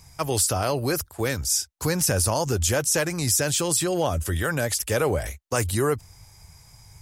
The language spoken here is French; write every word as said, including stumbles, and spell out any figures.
Travel style with Quince. Quince has all the jet-setting essentials you'll want for your next getaway, like Europe.